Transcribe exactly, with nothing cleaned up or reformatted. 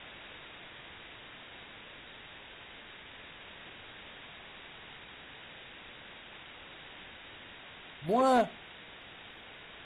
Moi.